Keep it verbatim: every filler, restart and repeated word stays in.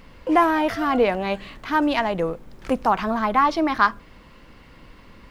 ได้ค่ะเดี๋ยวยังไงถ้ามีอะไรเดี๋ยวติดต่อทางไลน์ได้ใช่ไหมคะ